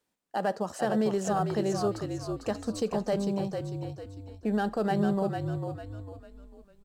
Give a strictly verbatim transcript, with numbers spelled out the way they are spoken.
Abattoirs fermés les uns après les autres, car tout y est contaminé, humains comme animaux.